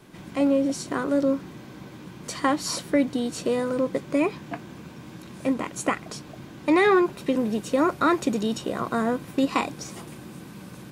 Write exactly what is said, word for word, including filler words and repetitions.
And there's just that little tufts for detail a little bit there. And that's that. And now, speaking of detail, onto the detail of the heads.